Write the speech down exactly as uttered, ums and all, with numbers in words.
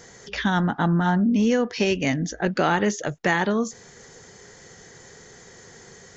become among neo-pagans a goddess of battles